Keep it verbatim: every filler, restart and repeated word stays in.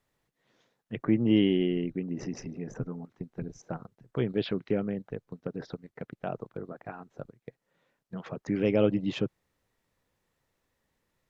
E quindi, quindi sì, sì, sì, è stato molto interessante. Poi invece ultimamente, appunto adesso mi è capitato per vacanza, perché mi hanno fatto il regalo di diciotto